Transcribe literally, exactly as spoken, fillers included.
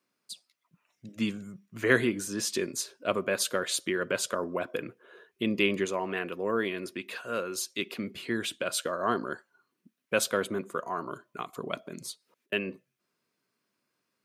the very existence of a Beskar spear, a Beskar weapon, endangers all Mandalorians because it can pierce Beskar armor. Beskar is meant for armor, not for weapons. And